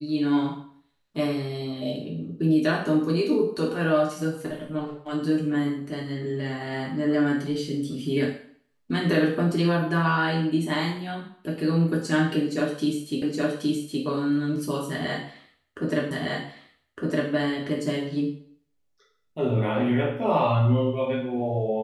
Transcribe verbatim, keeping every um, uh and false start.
eh, quindi tratta un po' di tutto, però si sofferma maggiormente nelle, nelle materie scientifiche. Mentre per quanto riguarda il disegno, perché comunque c'è anche il liceo artistico, il liceo artistico non so se potrebbe, potrebbe piacergli. Allora, in realtà non lo avevo